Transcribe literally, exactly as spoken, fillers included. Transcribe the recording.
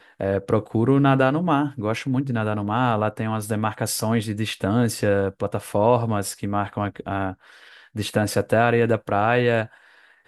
É, procuro nadar no mar, gosto muito de nadar no mar. Lá tem umas demarcações de distância, plataformas que marcam a, a distância até a areia da praia.